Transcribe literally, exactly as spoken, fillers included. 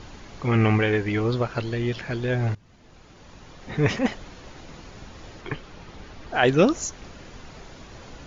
Como en nombre de Dios, bajarle ahí el jale a... ¿Hay dos?